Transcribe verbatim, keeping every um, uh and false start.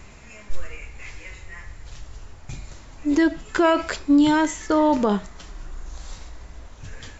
да как не особо